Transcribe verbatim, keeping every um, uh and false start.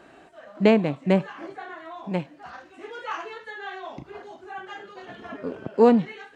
네네 네. 네. 의원님.